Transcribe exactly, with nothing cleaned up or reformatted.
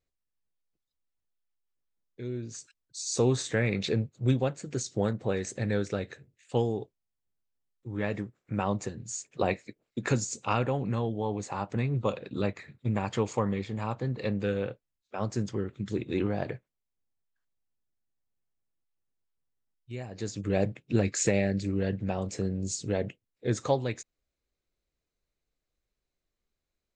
It was so strange. And we went to this one place and it was like full red mountains. Like because I don't know what was happening, but like natural formation happened and the mountains were completely red. Yeah, just red like sands, red mountains, red. It's called like